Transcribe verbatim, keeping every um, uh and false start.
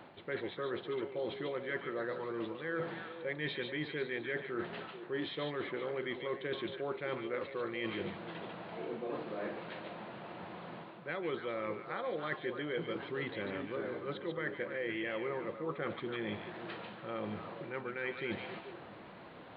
Special service tool to pulse fuel injectors. I got one of those in there. Technician B says the injector for each cylinder should only be flow tested four times without starting the engine. That was, uh, I don't like to do it but three times. Let's go back to A. Yeah, we don't, four times too many. Um, number nineteen.